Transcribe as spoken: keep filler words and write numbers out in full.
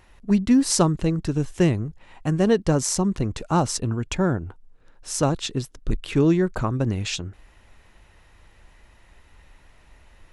We do something to the thing, and then it does something to us in return. Such is the peculiar combination.